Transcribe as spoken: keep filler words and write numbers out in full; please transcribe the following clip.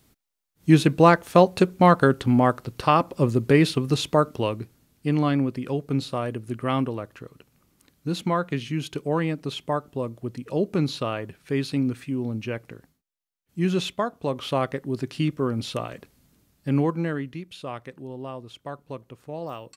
Use a black felt tip marker to mark the top of the base of the spark plug in line with the open side of the ground electrode. This mark is used to orient the spark plug with the open side facing the fuel injector. Use a spark plug socket with a keeper inside. An ordinary deep socket will allow the spark plug to fall out